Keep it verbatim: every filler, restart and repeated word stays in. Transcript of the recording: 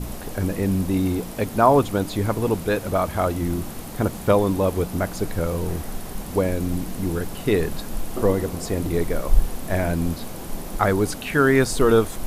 And in the acknowledgments, you have a little bit about how you kind of fell in love with Mexico when you were a kid growing up in San Diego. And I was curious sort of